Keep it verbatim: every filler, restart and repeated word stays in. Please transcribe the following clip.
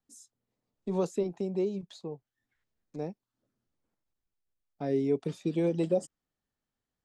e você entender Y, né? Aí eu prefiro ligação.